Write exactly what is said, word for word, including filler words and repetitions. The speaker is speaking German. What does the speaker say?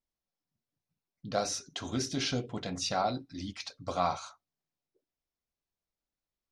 Das touristische Potenzial liegt brach.